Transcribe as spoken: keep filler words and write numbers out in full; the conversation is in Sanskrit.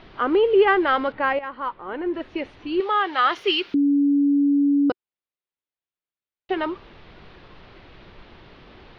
अमीलिया नामकायाः आनन्दस्य सीमा नासीत्।